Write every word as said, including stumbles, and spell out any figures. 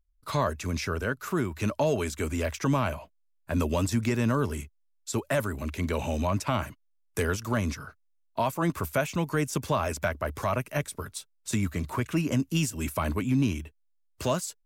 Card to ensure their crew can always go the extra mile. And the ones who get in early so everyone can go home on time. There's Grainger, offering professional-grade supplies backed by product experts so you can quickly and easily find what you need. Plus,